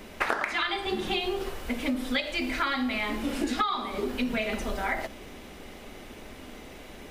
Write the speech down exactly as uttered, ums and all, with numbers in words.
Jonathan King, the conflicted con man, Tallman in Wait Until Dark.